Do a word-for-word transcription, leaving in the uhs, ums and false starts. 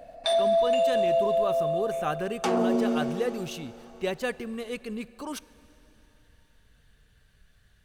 कंपनीच्या नेतृत्वासमोर सादरीकरणाच्या आदल्या दिवशी त्याच्या टीमने एक निकृष्ट